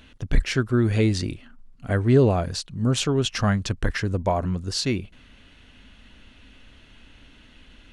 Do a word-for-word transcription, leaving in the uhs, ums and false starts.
The picture grew hazy. I realized Mercer was trying to picture the bottom of the sea.